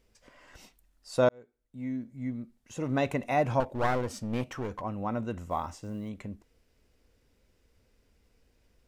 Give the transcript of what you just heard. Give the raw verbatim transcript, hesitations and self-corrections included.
So you you sort of make an ad hoc wireless network on one of the devices, and you can